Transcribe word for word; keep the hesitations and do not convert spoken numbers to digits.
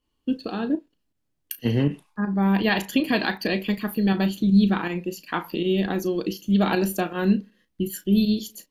Rituale. Mhm. Aber ja, ich trinke halt aktuell keinen Kaffee mehr, aber ich liebe eigentlich Kaffee. Also ich liebe alles daran, wie es riecht.